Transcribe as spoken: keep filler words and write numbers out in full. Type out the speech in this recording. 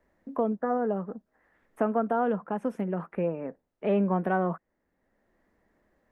Contados los, son contados los casos en los que he encontrado